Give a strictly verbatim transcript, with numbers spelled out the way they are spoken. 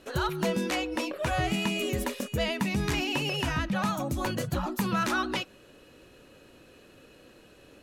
Love can make me crazy, baby me. I don't open the door to my heart, make